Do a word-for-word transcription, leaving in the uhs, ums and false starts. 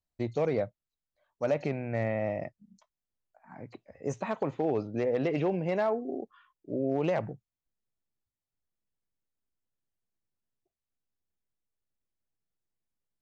فيتوريا. ولكن آه، يستحقوا الفوز، ل- جم هنا و... ولعبوا.